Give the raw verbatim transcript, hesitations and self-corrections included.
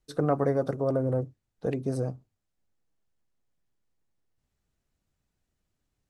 करना पड़ेगा तेरे को अलग अलग तरीके से।